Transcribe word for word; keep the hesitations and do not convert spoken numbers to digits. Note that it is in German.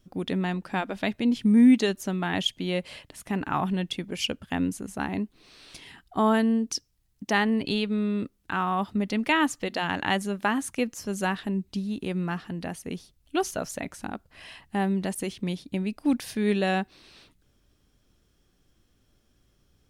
gut in meinem Körper. Vielleicht bin ich müde zum Beispiel. Das kann auch eine typische Bremse sein. Und dann eben auch mit dem Gaspedal. Also was gibt es für Sachen, die eben machen, dass ich Lust auf Sex habe, ähm, dass ich mich irgendwie gut fühle.